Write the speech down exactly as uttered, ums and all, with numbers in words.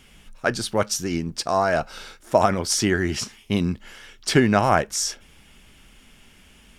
I just watched the entire final series in two nights.